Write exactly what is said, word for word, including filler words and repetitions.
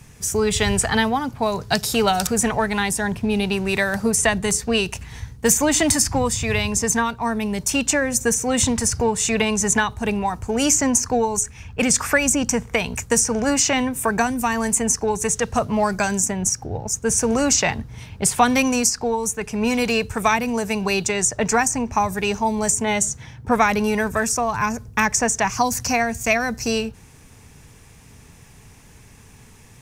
solutions. And I want to quote Akila, who's an organizer and community leader, who said this week, the solution to school shootings is not arming the teachers. The solution to school shootings is not putting more police in schools. It is crazy to think the solution for gun violence in schools is to put more guns in schools. The solution is funding these schools, the community, providing living wages, addressing poverty, homelessness, providing universal access to health care, therapy,